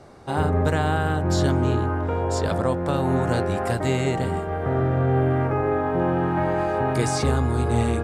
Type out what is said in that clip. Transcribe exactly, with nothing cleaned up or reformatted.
Abbracciami se avrò paura di cadere, che siamo in